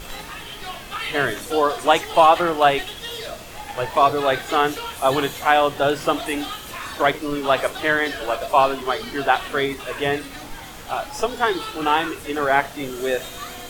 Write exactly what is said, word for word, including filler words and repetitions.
parent, or like father, like like father, like son. Uh, when a child does something strikingly like a parent or like a father, you might hear that phrase again. Uh, sometimes when I'm interacting with